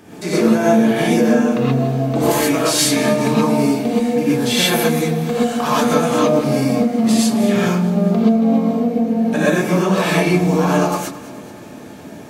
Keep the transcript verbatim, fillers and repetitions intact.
وفي رأسي نومي إذا شافني عذرها أمي باسمها الذي ظل حليمه على أطفال